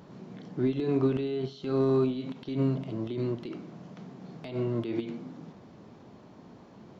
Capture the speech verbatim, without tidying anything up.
William Goode, Seow Yit Kin, and Lim Tik En David.